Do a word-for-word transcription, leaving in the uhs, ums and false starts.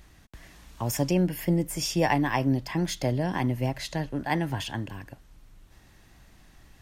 Außerdem befindet sich hier eine eigene Tankstelle, eine Werkstatt und eine Waschanlage.